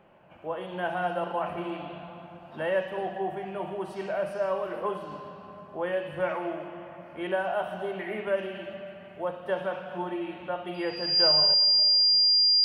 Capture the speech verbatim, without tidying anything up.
وإن هذا الرحيل ليترك في النفوس الأسى والحزن ويدفع إلى أخذ العبر والتفكر بقية الدهر.